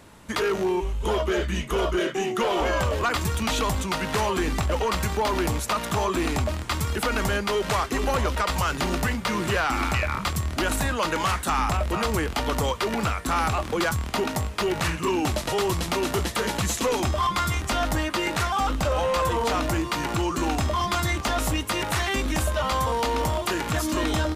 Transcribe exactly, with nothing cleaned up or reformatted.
Ewo, go baby, go baby, go. Life is too short to be dulling. Your own be boring, start calling. If any man no bar, if all your cap man, he will bring you here. Yeah. We are still on the matter. Oh no way, Ogodo, Ewunata. Oh yeah, go, go below. Oh no, baby, take it slow. Oh my little baby, go low. Oh my little baby, go low. Oh my little sweetie, take it slow. Take it slow.